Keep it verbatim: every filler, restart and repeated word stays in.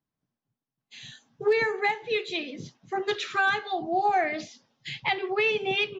We're refugees from the tribal wars, and we need